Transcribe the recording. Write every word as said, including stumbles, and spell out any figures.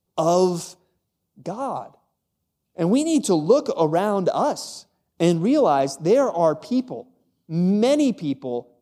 of God. And we need to look around us and realize there are people, many people